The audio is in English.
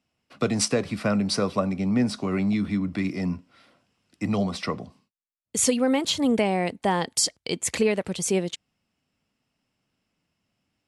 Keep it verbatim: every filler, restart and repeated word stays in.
But instead he found himself landing in Minsk, where he knew he would be in enormous trouble. So you were mentioning there that it's clear that Protasevich